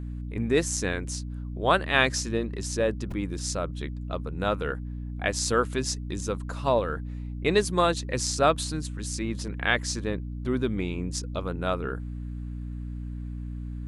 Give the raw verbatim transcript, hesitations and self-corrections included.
In this sense, one accident is said to be the subject of another, as surface is of color, inasmuch as substance receives an accident through the means of another.